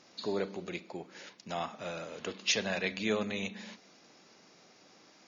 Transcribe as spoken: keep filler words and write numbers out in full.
Českou republiku, na dotčené regiony.